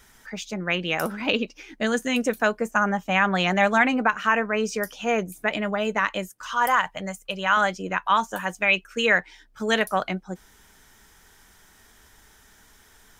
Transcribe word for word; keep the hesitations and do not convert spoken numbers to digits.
Christian radio, right? They're listening to Focus on the Family, and they're learning about how to raise your kids, but in a way that is caught up in this ideology that also has very clear political implications.